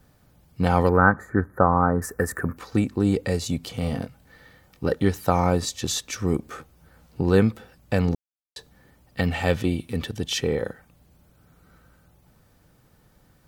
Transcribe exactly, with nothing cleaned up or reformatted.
Now relax your thighs as completely as you can. Let your thighs just droop, limp and light and heavy into the chair.